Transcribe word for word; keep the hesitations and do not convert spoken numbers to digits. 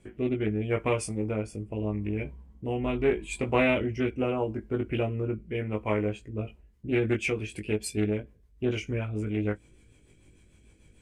Bekliyordu beni, yaparsın edersin falan diye. Normalde işte bayağı ücretler aldıkları planları benimle paylaştılar. Birebir çalıştık hepsiyle. Yarışmaya hazırlayacak